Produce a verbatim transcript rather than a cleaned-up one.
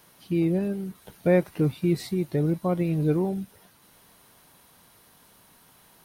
He went back to his seat. Everybody in the room